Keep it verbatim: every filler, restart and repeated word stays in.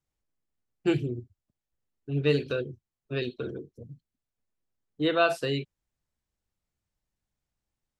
बिल्कुल बिल्कुल बिल्कुल। ये बात सही।